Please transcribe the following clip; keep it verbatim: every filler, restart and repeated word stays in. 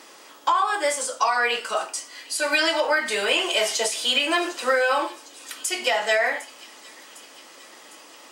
All of this is already cooked. So really what we're doing is just heating them through together